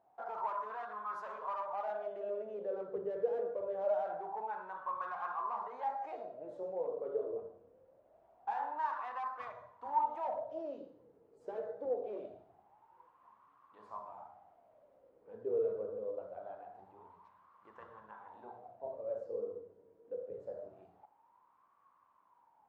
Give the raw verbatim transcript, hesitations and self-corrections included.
kekhawatiran menguasai orang-orang yang dilindungi dalam penjagaan, pemeliharaan, dukungan dan pembelaan Allah, dia yakin ni semua kepada Allah. Anak yang dapat tujuh I, satu I, dia sabar. Adalah benda Allah Ta'ala nak tunjuk. Dia tanya nak lu, oh Rasul dapat satu I.